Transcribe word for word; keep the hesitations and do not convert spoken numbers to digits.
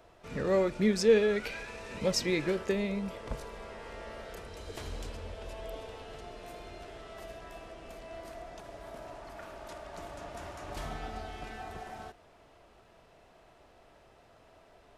Heroic music! Must be a good thing.